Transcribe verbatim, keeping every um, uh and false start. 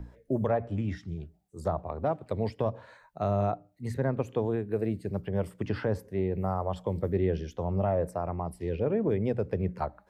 убрать лишний запах, да, потому что, э, несмотря на то, что вы говорите, например, в путешествии на морском побережье, что вам нравится аромат свежей рыбы, нет, это не так.